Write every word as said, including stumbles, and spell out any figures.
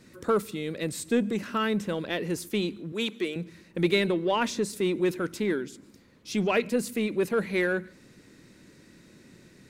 perfume and stood behind him at his feet, weeping, and began to wash his feet with her tears. She wiped his feet with her hair